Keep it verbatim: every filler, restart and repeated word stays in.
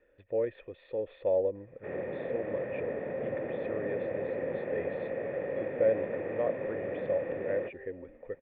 His voice was so solemn, and there was so much of eager seriousness in his face, that Fanny could not bring herself to answer him with quick